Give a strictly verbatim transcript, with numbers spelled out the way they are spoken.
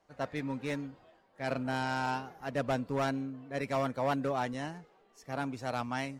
Tetapi mungkin karena ada bantuan dari kawan-kawan doanya, sekarang bisa ramai.